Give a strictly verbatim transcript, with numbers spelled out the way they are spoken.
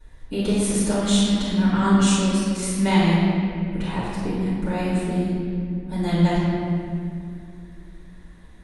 Edith's astonishment and her Aunt Shaw's dismay would have to be met bravely when they met.